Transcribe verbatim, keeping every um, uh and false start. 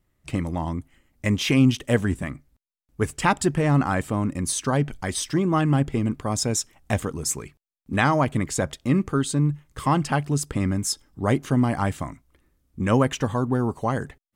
came along and changed everything. With Tap to Pay on iPhone and Stripe, I streamlined my payment process effortlessly. Now I can accept in-person, contactless payments right from my iPhone. No extra hardware required.